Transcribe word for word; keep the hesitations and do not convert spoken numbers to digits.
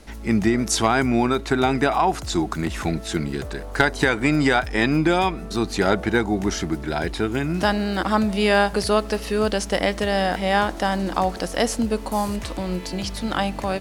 in dem zwei Monate lang der Aufzug nicht funktionierte. Katjarinja Ender, sozialpädagogische Begleiterin. Dann haben wir gesorgt dafür, dass der ältere Herr dann auch das Essen bekommt und nicht zum Einkäufen.